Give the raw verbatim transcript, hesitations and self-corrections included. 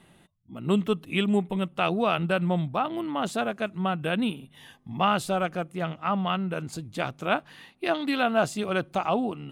menuntut ilmu pengetahuan dan membangun masyarakat madani, masyarakat yang aman dan sejahtera yang dilandasi oleh ta'awun